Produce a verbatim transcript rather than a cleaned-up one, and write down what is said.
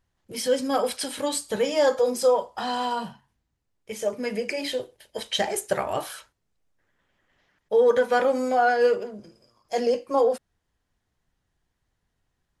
Wieso ist man oft so frustriert und so, ah, ich sag mir wirklich schon oft Scheiß drauf. Oder warum äh, erlebt man oft